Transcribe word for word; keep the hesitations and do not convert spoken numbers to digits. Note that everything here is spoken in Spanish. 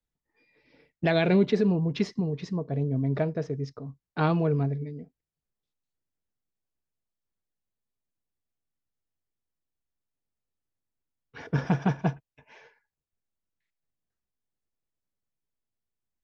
Le agarré muchísimo, muchísimo, muchísimo cariño. Me encanta ese disco. Amo el madrileño.